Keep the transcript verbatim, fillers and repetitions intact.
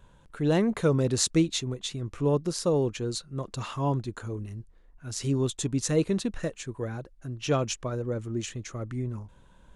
Krylenko made a speech in which he implored the soldiers not to harm Dukhonin, as he was to be taken to Petrograd and judged by the Revolutionary Tribunal.